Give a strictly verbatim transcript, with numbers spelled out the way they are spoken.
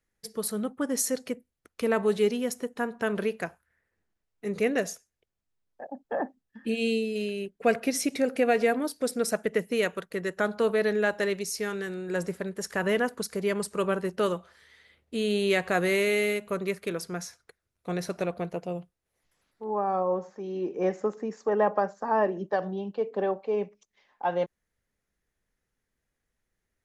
esposo, no puede ser que, que la bollería esté tan, tan rica, ¿entiendes? Y cualquier sitio al que vayamos, pues nos apetecía, porque de tanto ver en la televisión, en las diferentes cadenas, pues queríamos probar de todo. Y acabé con diez kilos más. Con eso te lo cuento todo. Wow, sí, eso sí suele pasar y también que creo que además